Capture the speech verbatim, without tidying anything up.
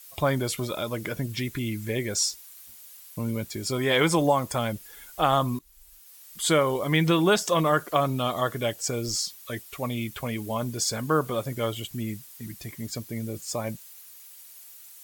playing this was uh, like I think G P Vegas when we went to. So yeah, it was a long time. Um, so I mean, the list on Arc on uh, Archidect says like twenty twenty-one December, but I think that was just me maybe taking something in the side